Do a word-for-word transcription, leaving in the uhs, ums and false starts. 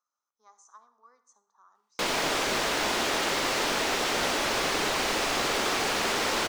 Yes, I am worried sometimes.